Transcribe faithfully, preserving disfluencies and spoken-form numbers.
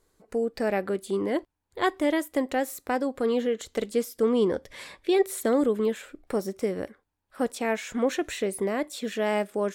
półtora godziny, a teraz ten czas spadł poniżej czterdziestu minut, więc są również pozytywy. Chociaż muszę przyznać, że włożyłam